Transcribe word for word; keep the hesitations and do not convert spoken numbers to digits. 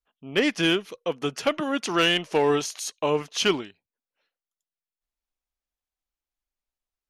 native of the temperate rainforests of Chile.